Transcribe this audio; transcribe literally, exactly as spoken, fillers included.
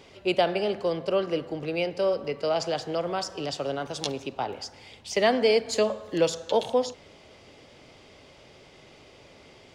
y también el control del cumplimiento de todas las normas y las ordenanzas municipales. Serán, de hecho, los ojos